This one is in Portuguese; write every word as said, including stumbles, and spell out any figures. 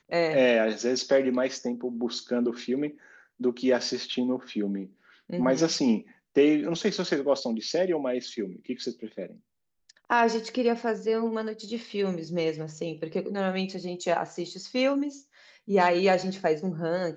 É. é, às vezes perde mais tempo buscando o filme do que assistindo o filme. Uhum. Mas assim, tem, eu não sei se vocês gostam de série ou mais filme. O que, que vocês preferem? Ah, a gente queria fazer uma noite de filmes mesmo, assim, porque normalmente a gente assiste os filmes e aí a gente faz um ranking